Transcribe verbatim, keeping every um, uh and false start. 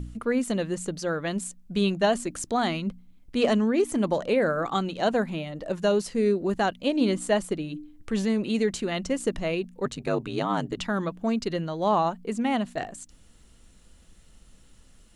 reason of this observance being thus explained, the unreasonable error, on the other hand, of those who, without any necessity, presume either to anticipate or to go beyond the term appointed in the law is manifest.